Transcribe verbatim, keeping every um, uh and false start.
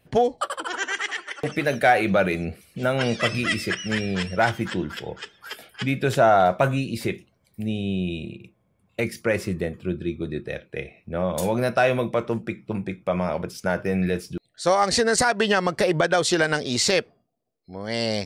po. Yung pinagkaiba rin ng pag-iisip ni Raffy Tulfo dito sa pag-iisip ni ex-President Rodrigo Duterte. No? Huwag na tayo magpatumpik-tumpik pa mga kapatid natin. Let's do. So ang sinasabi niya, magkaiba daw sila ng isip. Mwe.